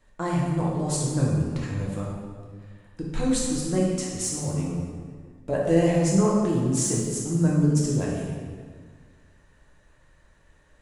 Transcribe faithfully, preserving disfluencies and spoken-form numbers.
I have not lost a moment, however. The post was late this morning, but there has not been since a moment's delay.